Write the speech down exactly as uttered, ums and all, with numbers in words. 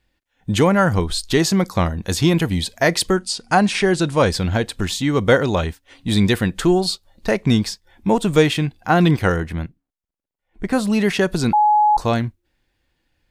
Join our host, Jason McLaren, as he interviews experts and shares advice on how to pursue a better life using different tools, techniques, motivation, and encouragement. Because leadership is an climb,